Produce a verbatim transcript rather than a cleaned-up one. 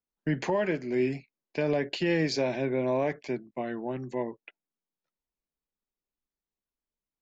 Reportedly, Della Chiesa had been elected by one vote.